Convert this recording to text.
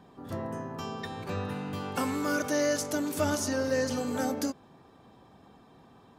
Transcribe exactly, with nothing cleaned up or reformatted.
Amarte es tan fácil, es lo natural.